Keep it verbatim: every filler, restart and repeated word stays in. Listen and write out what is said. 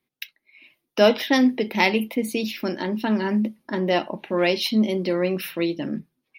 Deutschland beteiligte sich von Anfang an an der Operation Enduring Freedom.